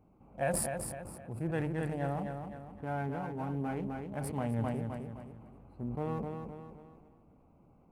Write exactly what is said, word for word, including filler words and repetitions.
S उसी तरीके से यहाँ क्या आएगा one by S minus simple